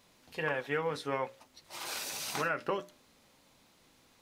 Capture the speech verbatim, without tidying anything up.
G'day viewers, well, what I've got